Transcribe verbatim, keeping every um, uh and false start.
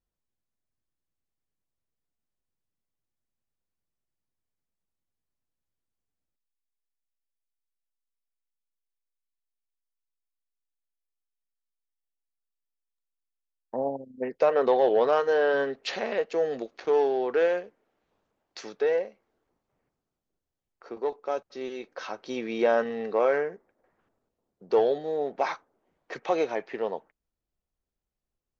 어, 일단은 너가 원하는 최종 목표를 두 대, 그것까지 가기 위한 걸 너무 막 급하게 갈 필요는 없다.